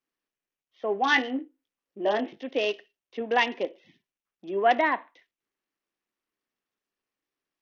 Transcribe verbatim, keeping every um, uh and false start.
So one learns to take two blankets. You adapt.